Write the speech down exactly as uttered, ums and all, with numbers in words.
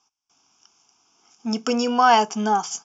не понимает нас